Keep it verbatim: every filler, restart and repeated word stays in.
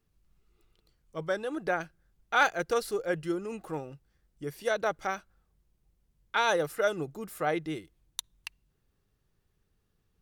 Ɔbɛnem da a ɛtɔ so aduonu nkron yɛ fiada pa a yɛfrɛ no Good Friday.